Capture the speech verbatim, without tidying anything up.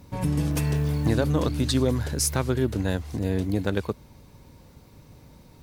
Niedawno odwiedziłem stawy rybne niedaleko